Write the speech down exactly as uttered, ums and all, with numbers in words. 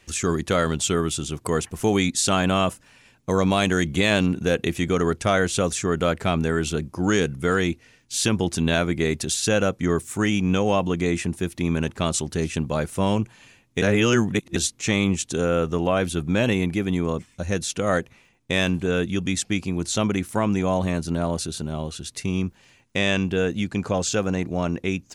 Shore Retirement Services, of course. Before we sign off, a reminder again that if you go to retire south shore dot com, there is a grid, very simple to navigate, to set up your free, no-obligation fifteen-minute consultation by phone. It really has changed uh, the lives of many and given you a, a head start. And uh, you'll be speaking with somebody from the All Hands Analysis Analysis team. And uh, you can call seven eight one, eight